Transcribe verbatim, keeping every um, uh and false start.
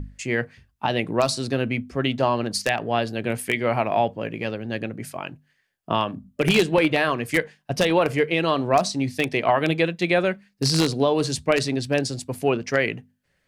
year. I think Russ is going to be pretty dominant stat-wise, and they're going to figure out how to all play together, and they're going to be fine. Um, but he is way down. If you're, I'll tell you what, if you're in on Russ and you think they are going to get it together, this is as low as his pricing has been since before the trade.